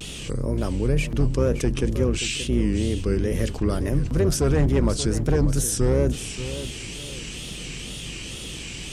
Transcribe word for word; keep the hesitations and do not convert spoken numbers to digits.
Ogna Mureș, după Techerghel și băile herculane. Vrem să reînviem acest brand, să